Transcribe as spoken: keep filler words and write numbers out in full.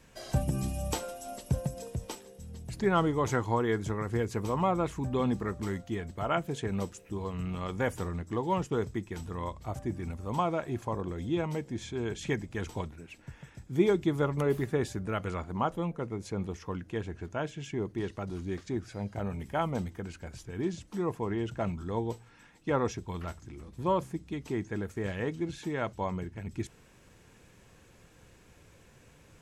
Στην αμιγώς εγχώρια ειδησιογραφία της εβδομάδας φουντώνει η προεκλογική αντιπαράθεση ενόψει των δεύτερων εκλογών. Στο επίκεντρο αυτή την εβδομάδα η φορολογία με τις σχετικές κόντρες. Δύο κυβερνοεπιθέσεις στην Τράπεζα Θεμάτων κατά τις ενδοσχολικές εξετάσεις, οι οποίες πάντως διεξήχθησαν κανονικά με μικρές καθυστερήσεις. Πληροφορίες κάνουν λόγο για ρωσικό δάκτυλο. Δόθηκε και η τελευταία έγκριση από αμερικανική